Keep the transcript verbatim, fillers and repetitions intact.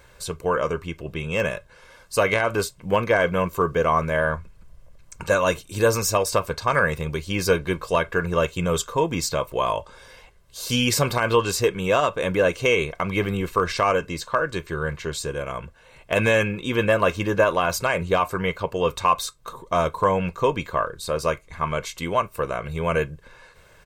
support other people being in it. So like I have this one guy I've known for a bit on there that like he doesn't sell stuff a ton or anything, but he's a good collector and he like he knows Kobe stuff well. He sometimes will just hit me up and be like, hey, I'm giving you a first shot at these cards if you're interested in them. And then even then, like he did that last night and he offered me a couple of Topps uh, Chrome Kobe cards. So I was like, how much do you want for them? And he wanted